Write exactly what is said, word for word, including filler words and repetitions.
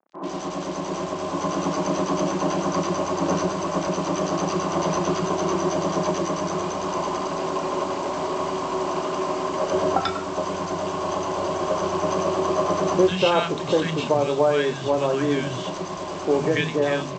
This sharp extension, by the way, is one I use for getting down